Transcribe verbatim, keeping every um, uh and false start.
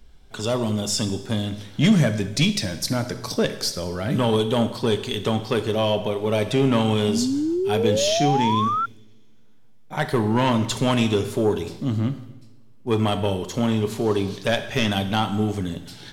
Because I run that single pin. You have the detents, not the clicks, though, right? No, it don't click. It don't click at all. But what I do know is I've been shooting. I could run twenty to forty mm-hmm. with my bow. twenty to forty. That pin, I'm not moving it.